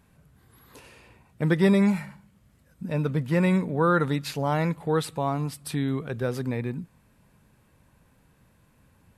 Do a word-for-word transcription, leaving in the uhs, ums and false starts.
In beginning, and the beginning word of each line corresponds to a designated